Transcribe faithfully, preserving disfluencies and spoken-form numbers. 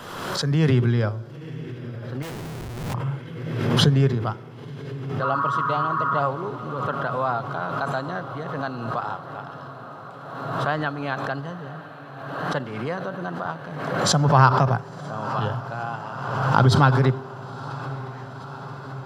Sendiri beliau? Sendiri. Sendiri Pak. Dalam persidangan terdahulu terdakwa A K katanya dia dengan Pak A K. Saya hanya mengingatkan saja. Sendiri atau dengan Pak A K? Sama Pak A K Pak. Sama Pak ya. A K. Habis maghrib.